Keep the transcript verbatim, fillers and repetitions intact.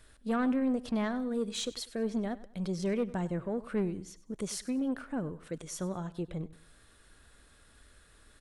Yonder in the canal lay the ships frozen up and deserted by their whole crews, with the Screaming Crow for the sole occupant.